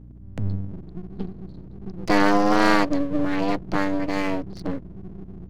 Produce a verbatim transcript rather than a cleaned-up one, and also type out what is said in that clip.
Да ладно, моя понравится.